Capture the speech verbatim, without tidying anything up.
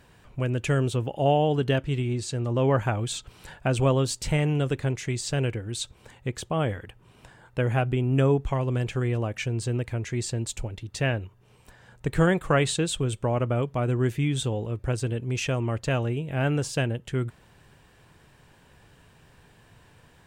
when the terms of all the deputies in the lower house, as well as ten of the country's senators, expired. There have been no parliamentary elections in the country since twenty ten. The current crisis was brought about by the refusal of President Michel Martelly and the Senate to agree